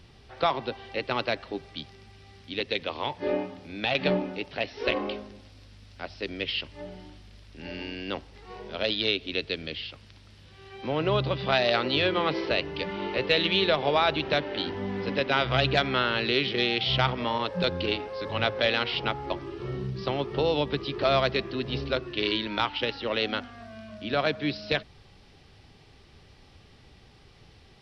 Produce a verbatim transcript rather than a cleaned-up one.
Cord étant accroupi. Il était grand, maigre et très sec. Assez méchant. Non, rayé qu'il était méchant. Mon autre frère, nieuxement sec, était lui le roi du tapis. C'était un vrai gamin, léger, charmant, toqué, ce qu'on appelle un schnappant. Son pauvre petit corps était tout disloqué, il marchait sur les mains. Il aurait pu certes